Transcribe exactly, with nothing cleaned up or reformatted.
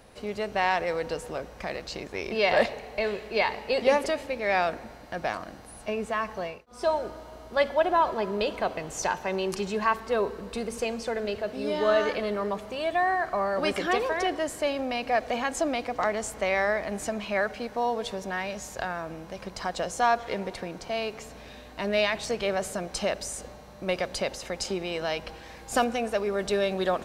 If you did that, it would just look kind of cheesy. Yeah, it, yeah. It, you have to figure out a balance. Exactly. So, like, what about like makeup and stuff? I mean, did you have to do the same sort of makeup you yeah. would in a normal theater, or was it different? We kind of did the same makeup. They had some makeup artists there and some hair people, which was nice. Um, they could touch us up in between takes, and they actually gave us some tips, makeup tips for T V, like some things that we were doing we don't